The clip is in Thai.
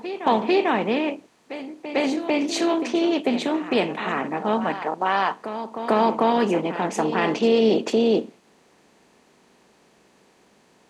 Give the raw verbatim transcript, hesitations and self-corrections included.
ของพี่หน่อยนี่เป็นเป็นช่วงที่เป็นช่วงเปลี่ยนผ่านแล้วก็เหมือนกับว่าก็ก็อยู่ในความสัมพันธ์ที่ที่